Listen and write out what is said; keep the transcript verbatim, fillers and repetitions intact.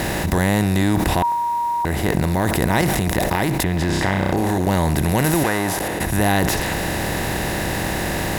brand new podcasts are hitting the market. And I think that iTunes is kind of overwhelmed. And one of the ways that